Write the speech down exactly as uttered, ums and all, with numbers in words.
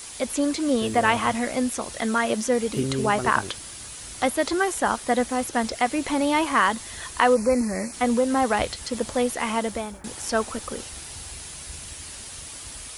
It seemed to me that I had her insult and my absurdity to wipe out. I said to myself that if I spent every penny I had, I would win her and win my right to the place I had abandoned so quickly.